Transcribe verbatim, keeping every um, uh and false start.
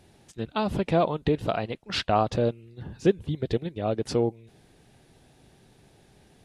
In Afrika und den Vereinigten Staaten sind wie mit dem Lineal gezogen.